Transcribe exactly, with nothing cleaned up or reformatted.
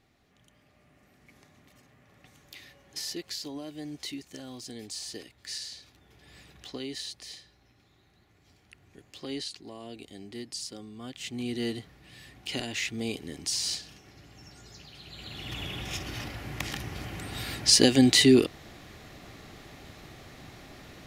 six eleven two thousand six. Placed, replaced log and did some much needed cache maintenance. seven two